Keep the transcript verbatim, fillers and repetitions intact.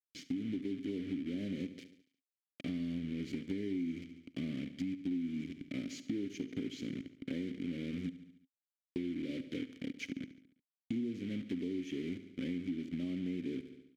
The individual who ran it um, was a very uh, deeply uh, spiritual person, right? You know, and he loved their culture. He was an Mpogoshe, right? He was non-native,